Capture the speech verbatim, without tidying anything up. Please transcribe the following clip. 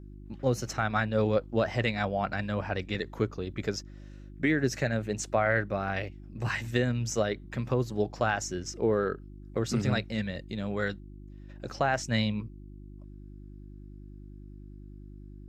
most of the time I know what, what heading I want. I know how to get it quickly, because Beard is kind of inspired by by Vim's like composable classes, or or something mm-hmm. like Emmet, you know, where a class name